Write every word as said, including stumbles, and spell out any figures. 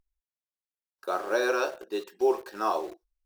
Carrera de Tburknau